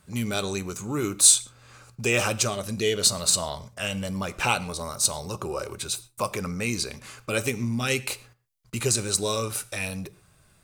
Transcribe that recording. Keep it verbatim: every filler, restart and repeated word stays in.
nu metal-y with Roots, they had Jonathan Davis on a song, and then Mike Patton was on that song, Look Away, which is fucking amazing. But I think Mike, because of his love and